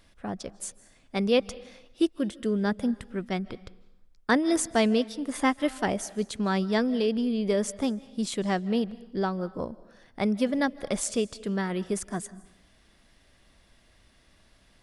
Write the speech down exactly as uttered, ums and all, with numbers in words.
projects, and yet he could do nothing to prevent it, unless by making the sacrifice which my young lady readers think he should have made long ago, and given up the estate to marry his cousin.